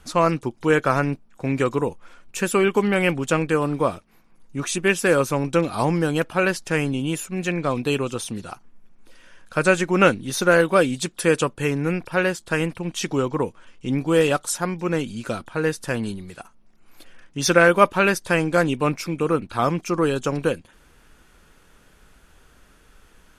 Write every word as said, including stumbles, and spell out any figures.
서한 북부에 가한 공격으로 최소 일곱 명의 무장대원과 육십일 세 여성 등 아홉 명의 팔레스타인인이 숨진 가운데 이루어졌습니다. 가자지구는 이스라엘과 이집트에 접해 있는 팔레스타인 통치구역으로 인구의 약 삼분의 이가 팔레스타인인입니다. 이스라엘과 팔레스타인 간 이번 충돌은 다음 주로 예정된